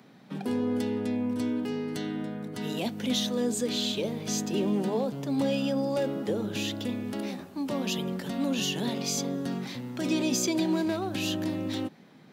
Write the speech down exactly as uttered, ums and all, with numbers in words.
Я пришла за счастьем, вот мои ладошки. Боженька, ну жалься, поделись немножко.